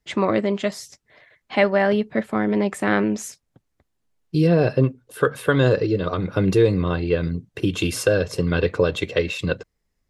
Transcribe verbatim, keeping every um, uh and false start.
more than just how well you perform in exams. Yeah, and for, from a, you know, I'm I'm doing my um, P G Cert in medical education at